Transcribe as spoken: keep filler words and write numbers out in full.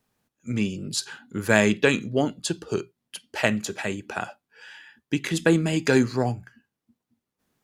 means they don't want to put pen to paper because they may go wrong.